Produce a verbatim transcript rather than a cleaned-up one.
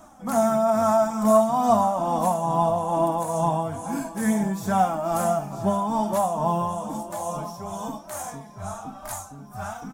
من وای این شب